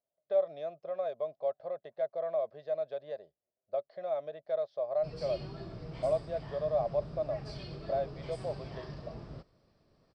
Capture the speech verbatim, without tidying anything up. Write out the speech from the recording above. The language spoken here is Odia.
ଭେକ୍ଟର ନିୟନ୍ତ୍ରଣ ଏବଂ କଠୋର ଟିକାକରଣ ଅଭିଯାନ ଜରିଆରେ ଦକ୍ଷିଣ ଆମେରିକାର ସହରାଞ୍ଚଳରେ ହଳଦିଆ ଜ୍ୱରର ଆବର୍ତ୍ତନ ପ୍ରାୟ ବିଲୋପ ହୋଇଯାଇଥିଲା।